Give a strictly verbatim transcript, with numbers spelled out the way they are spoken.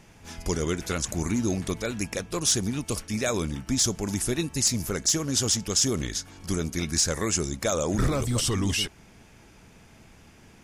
por haber transcurrido un total de catorce minutos tirado en el piso por diferentes infracciones o situaciones durante el desarrollo de cada uno. Radio Solution.